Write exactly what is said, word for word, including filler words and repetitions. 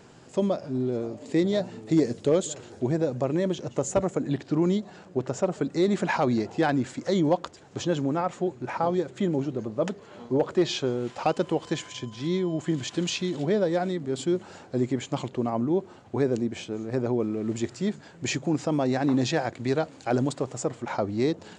ثم الثانية هي التوش، وهذا برنامج التصرف الإلكتروني والتصرف الآلي في الحاويات، يعني في أي وقت باش نجموا نعرفوا الحاوية فين موجودة بالضبط ووقتاش تحطت ووقتاش باش تجي وفين باش تمشي. وهذا يعني بيان سور اللي كي باش نخلطوا نعملوه، وهذا اللي باش هذا هو الاوبجيكتيف باش يكون ثم يعني نجاعة كبيرة على مستوى تصرف الحاويات